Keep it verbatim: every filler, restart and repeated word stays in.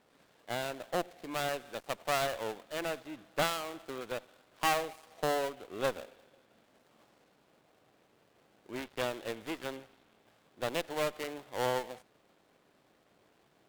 and optimize the supply of energy down to the household level. We can envision the networking of